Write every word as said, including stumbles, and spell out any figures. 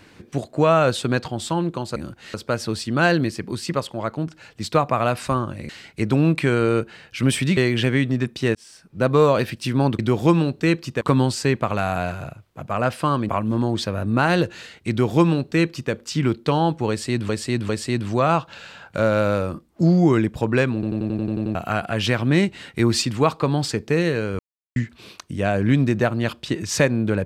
Pourquoi se mettre ensemble quand ça, ça se passe aussi mal? Mais c'est aussi parce qu'on raconte l'histoire par la fin. Et, et donc, euh, je me suis dit que j'avais une idée de pièce. D'abord, effectivement, de, de remonter petit à petit, commencer par la, pas par la fin, mais par le moment où ça va mal, et de remonter petit à petit le temps pour essayer de, essayer de, essayer de voir euh, où les problèmes ont, ont à, à germer, et aussi de voir comment c'était... Euh, il y a l'une des dernières pi- scènes de la